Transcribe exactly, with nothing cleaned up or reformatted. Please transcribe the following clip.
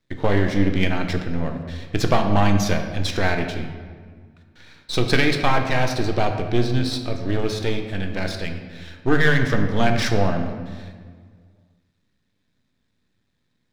requires you to be an entrepreneur. It's about mindset and strategy. So today's podcast is about the business of real estate and investing. We're hearing from Glenn Schorm.